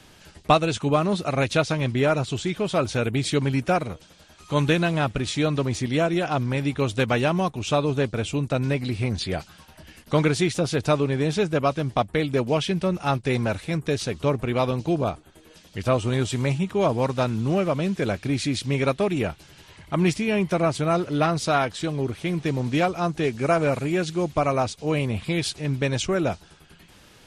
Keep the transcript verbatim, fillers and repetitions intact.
Padres cubanos rechazan enviar a sus hijos al servicio militar. Condenan a prisión domiciliaria a médicos de Bayamo acusados de presunta negligencia. Congresistas estadounidenses debaten papel de Washington ante emergente sector privado en Cuba. Estados Unidos y México abordan nuevamente la crisis migratoria. Amnistía Internacional lanza acción urgente mundial ante grave riesgo para las O N Ges en Venezuela.